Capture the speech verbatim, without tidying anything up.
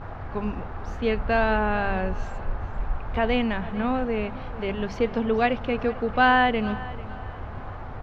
con ciertas cadenas, ¿no? de, de los ciertos lugares que hay que ocupar en un